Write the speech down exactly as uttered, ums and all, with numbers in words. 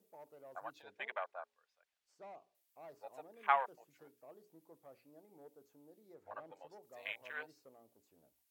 I want you to think about that for a second. That's a powerful truth. One of the most dangerous